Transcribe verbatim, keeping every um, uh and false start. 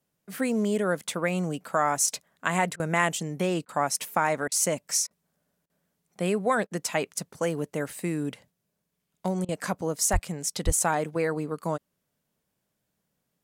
Every meter of terrain we crossed, I had to imagine they crossed five or six. They weren't the type to play with their food. Only a couple of seconds to decide where we were going.